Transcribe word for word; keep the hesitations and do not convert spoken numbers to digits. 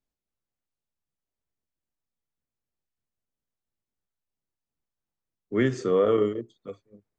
Oui, c'est vrai, oui, oui, tout à fait.